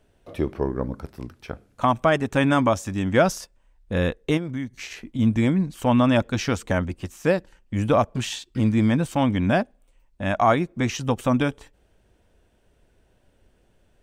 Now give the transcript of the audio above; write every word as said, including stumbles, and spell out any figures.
artıyor programa katıldıkça. Kampanya detayından bahsedeyim biraz. Ee, en büyük indirimin sonlarına yaklaşıyoruz Cambly Kids'e. yüzde altmış indirimlerinde son günler. Ee, aylık beş yüz doksan dört